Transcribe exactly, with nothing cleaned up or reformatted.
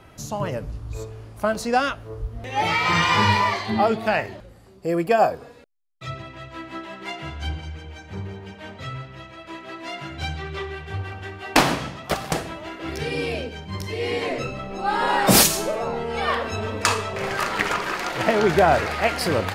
Science. Fancy that? Yeah! Okay, here we go. Three, two, one. There we go. Excellent.